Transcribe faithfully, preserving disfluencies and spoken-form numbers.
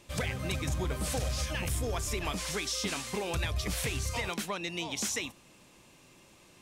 Rap niggas with a force. Before I say my great shit, I'm blowing out your face. Then I'm running in your safe.